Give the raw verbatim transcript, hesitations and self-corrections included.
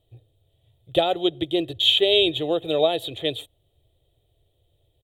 God would begin to change and work in their lives and transform.